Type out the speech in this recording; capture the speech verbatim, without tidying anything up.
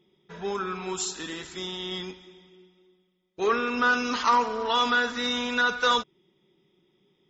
المسرفين قل من حرم زينة